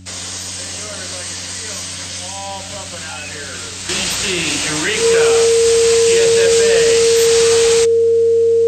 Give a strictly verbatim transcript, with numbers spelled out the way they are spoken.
All pumping out here. B C, Eureka, C S F A.